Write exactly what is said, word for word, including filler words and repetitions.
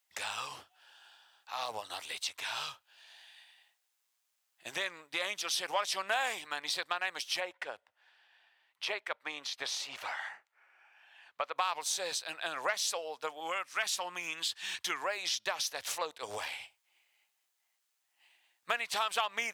Go. I will not let you go. And then the angel said, what's your name? And he said, my name is Jacob. Jacob means deceiver. But the Bible says, and, and wrestle, the word wrestle means to raise dust that float away. Many times I'll meet